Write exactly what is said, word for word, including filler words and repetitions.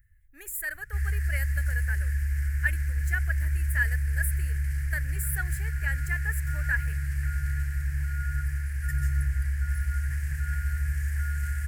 मी सर्वतोपरी प्रयत्न करत आलो आणि तुमच्या पद्धती चालत नसतील तर निस्संशय त्यांच्यातच खोट आहे.